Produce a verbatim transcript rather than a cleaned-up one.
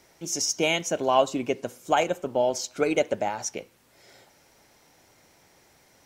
It's a stance that allows you to get the flight of the ball straight at the basket.